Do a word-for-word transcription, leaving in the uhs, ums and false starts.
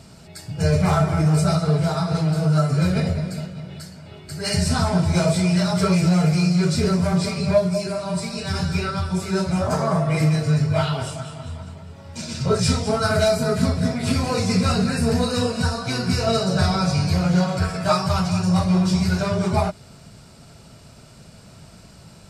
Cả người ta sao rồi cả người ta sao rồi để sao thì gặp chị đã cho người ta đi nhiều chuyện không chị không đi đâu chị nào kia nó không đi đâu nó về nên rồi vào ở chỗ mà là đang sao không không chịu gì cả nên rồi hôm nay nào kia kia ở đâu chị cho cho đang mà chị không học đúng chị là đâu được